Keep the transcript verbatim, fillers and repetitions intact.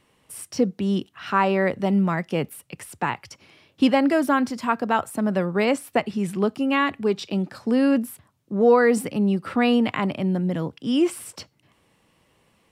to be higher than markets expect. He then goes on to talk about some of the risks that he's looking at, which includes wars in Ukraine and in the Middle East.